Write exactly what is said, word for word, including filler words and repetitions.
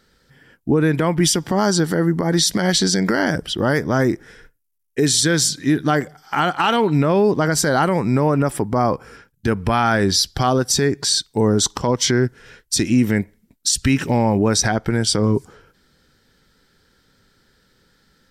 well, then don't be surprised if everybody smashes and grabs, right? Like, it's just, it, like, I, I don't know. Like I said, I don't know enough about Dubai's politics or its culture to even speak on what's happening. So